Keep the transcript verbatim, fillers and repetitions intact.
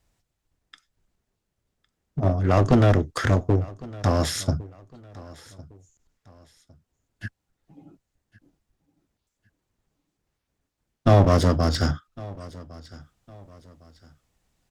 어, 라그나로크라고 나왔어. 어, 맞아, 맞아.